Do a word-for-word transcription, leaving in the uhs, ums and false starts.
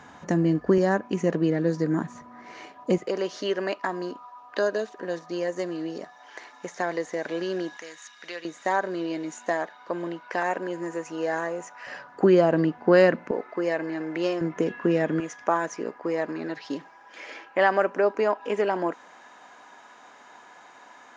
también cuidar y servir a los demás. Es elegirme a mí todos los días de mi vida, establecer límites, priorizar mi bienestar, comunicar mis necesidades, cuidar mi cuerpo, cuidar mi ambiente, cuidar mi espacio, cuidar mi energía. El amor propio es el amor